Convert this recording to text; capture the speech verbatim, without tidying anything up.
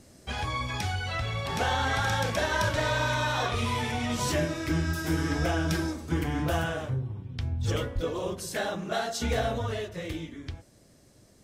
ちょっと奥さん街が燃えている